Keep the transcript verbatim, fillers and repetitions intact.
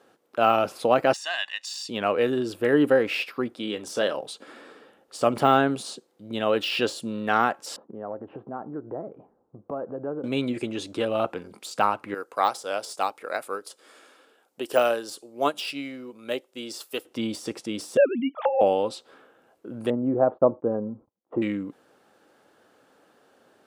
Uh, so like I said, it's, you know, it is very, very streaky in sales. Sometimes, you know, it's just not, you know, like it's just not your day. But that doesn't mean you can just give up and stop your process, stop your efforts. Because once you make these fifty, sixty, seventy calls, then you have something to